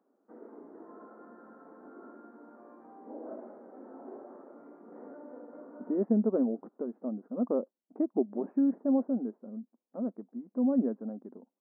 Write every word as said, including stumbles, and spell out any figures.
ゲーセンとかにも送ったりしたんですけど、なんか結構募集してませんでした。なんだっけ、ビートマニアじゃないけど、